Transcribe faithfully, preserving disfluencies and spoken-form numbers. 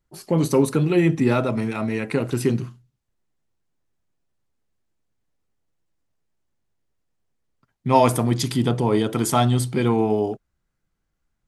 Cuando está buscando la identidad a, me- a medida que va creciendo. No, está muy chiquita todavía, tres años, pero